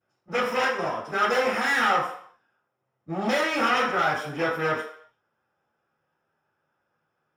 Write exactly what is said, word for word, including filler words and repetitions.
the Flintlogs. Now, they have many hard drives from Jeffrey Epstein.